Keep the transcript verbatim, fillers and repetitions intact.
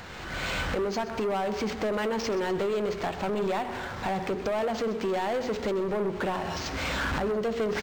Hemos activado el Sistema Nacional de Bienestar Familiar para que todas las entidades estén involucradas. Hay un defensor